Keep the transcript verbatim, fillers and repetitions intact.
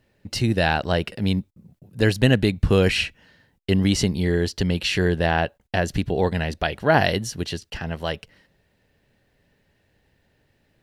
to that, like, I mean, there's been a big push in recent years to make sure that as people organize bike rides, which is kind of like